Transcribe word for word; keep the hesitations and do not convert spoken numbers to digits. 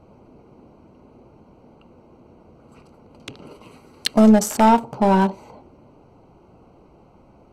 On the soft cloth,